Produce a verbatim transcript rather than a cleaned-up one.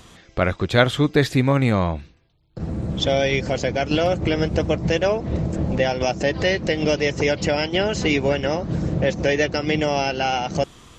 para escuchar su testimonio. Soy José Carlos Clemente Portero, de Albacete, tengo dieciocho años y bueno, estoy de camino a la J